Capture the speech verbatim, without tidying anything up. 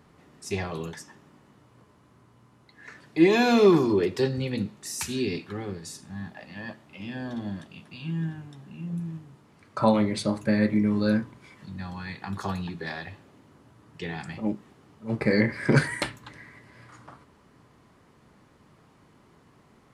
See how it looks. Ew! It doesn't even see it grows. Uh, ew, ew, ew. Calling yourself bad, you know that. You know what? I'm calling you bad. Get at me. Oh, I don't care.